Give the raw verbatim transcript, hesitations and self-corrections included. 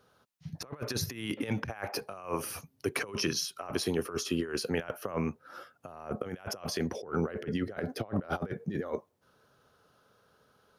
Talk about just the impact of the coaches, obviously in your first two years. I mean, from, uh, I mean, that's obviously important, right? But you guys talk about how they, you know,